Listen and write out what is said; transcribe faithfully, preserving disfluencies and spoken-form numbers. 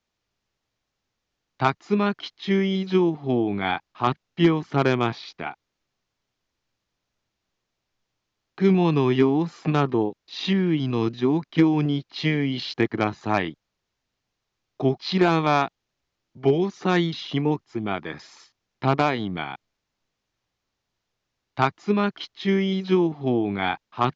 竜巻注意情報が発表されました。雲の様子など周囲の状況に注意してください。こちらは防災下妻です。ただいま竜巻注意情報が発